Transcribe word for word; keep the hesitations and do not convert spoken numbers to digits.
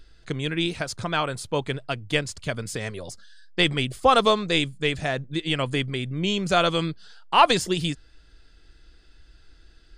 community has come out and spoken against Kevin Samuels. They've made fun of him. They've they've had you know they've made memes out of him. Obviously, he's